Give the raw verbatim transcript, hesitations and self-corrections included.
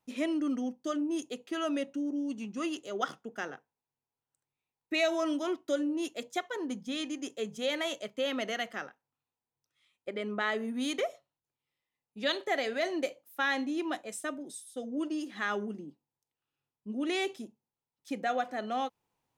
hendu ndu tolni e kilometuruji joyi e waxtu kala. Peewol ngol tolni e capanɗe jeeɗiɗi e jeenayi e temedere kala. Eɗen mbaawi wiide yontere welde faandima e sabu so wuli haa wuli. Nguleeki ki dawata no